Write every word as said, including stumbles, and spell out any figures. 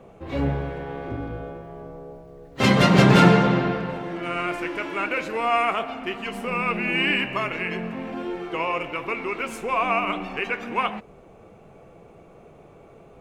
L'insecte plein de joie, dès qu'il se vit paraît, d'or, de velours, de soie et de quoi